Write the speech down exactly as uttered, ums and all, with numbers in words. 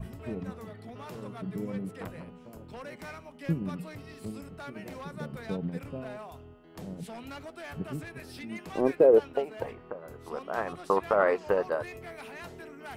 不便などが困るとかって植え付けて、これからも原発を維持するためにわざとやってるんだよ。そんなことやったせいで死人も出てたんだぜ。I'm so sorry I said that.